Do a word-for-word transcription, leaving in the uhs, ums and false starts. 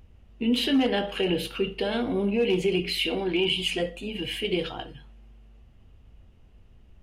Une semaine après le scrutin ont lieu les élections législatives fédérales.